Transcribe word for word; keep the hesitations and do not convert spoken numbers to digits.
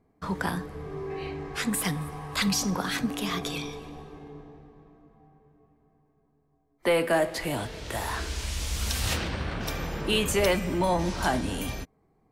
호가 항상 당신과 함께하길. 때가 되었다. 이제 몽환이